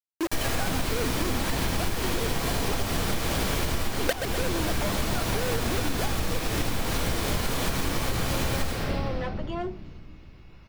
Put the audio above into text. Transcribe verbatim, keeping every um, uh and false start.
Up again?